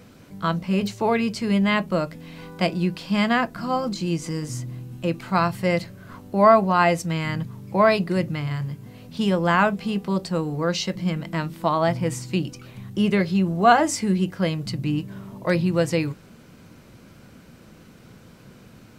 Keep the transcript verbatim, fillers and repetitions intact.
on page forty-two in that book that you cannot call Jesus a prophet or a wise man or a good man. He allowed people to worship him and fall at his feet. Either he was who he claimed to be, or he was a